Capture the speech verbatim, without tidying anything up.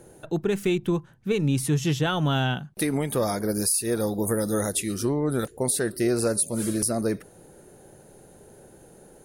o prefeito Vinícius Djalma. Tem muito a agradecer ao governador Ratinho Júnior, com certeza disponibilizando aí